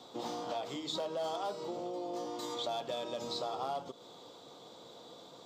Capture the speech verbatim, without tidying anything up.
Nahisala ako sa dalan sa ato